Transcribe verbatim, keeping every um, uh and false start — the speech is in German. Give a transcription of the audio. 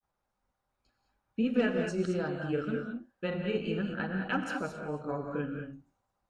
Wie werden Sie reagieren, wenn wir Ihnen einen Ernstfall vorgaukeln?